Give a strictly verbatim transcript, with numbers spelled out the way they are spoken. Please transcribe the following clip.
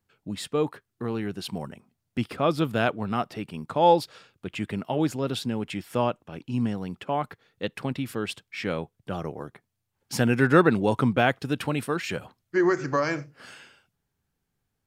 We spoke earlier this morning. Because of that, we're not taking calls, but you can always let us know what you thought by emailing talk at twenty-first show dot org. Senator Durbin, welcome back to the twenty-first Show. Be with you, Brian.